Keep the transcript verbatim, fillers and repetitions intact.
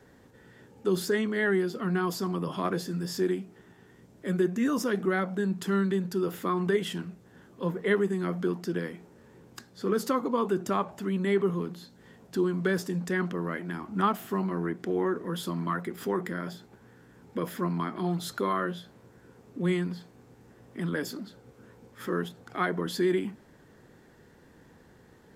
Those same areas are now some of the hottest in the city, and the deals I grabbed then turned into the foundation of everything I've built today. So let's talk about the top three neighborhoods to invest in Tampa right now, not from a report or some market forecast, but from my own scars, wins, and lessons. First, Ybor City.